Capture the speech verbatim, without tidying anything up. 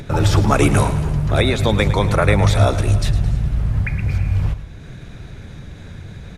Del submarino. Ahí es donde encontraremos a Aldrich.